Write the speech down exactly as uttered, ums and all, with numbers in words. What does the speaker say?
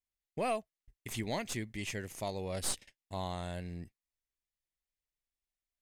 Well, if you want to, be sure to follow us on